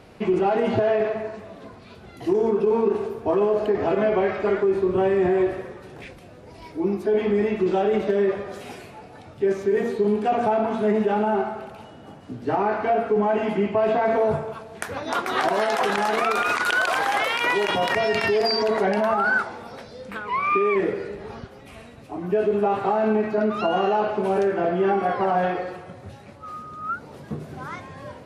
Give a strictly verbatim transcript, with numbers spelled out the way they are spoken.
गुजारिश है, दूर दूर पड़ोस के घर में बैठकर कोई सुन रहे हैं, उनसे भी मेरी गुजारिश है कि सिर्फ सुनकर खामोश नहीं जाना, जाकर तुम्हारी विपाशा को और तुम्हारे वो बब्बर शेर को कहना कि अमजदुल्ला खान ने चंद सवालात तुम्हारे दरमियान रखा है।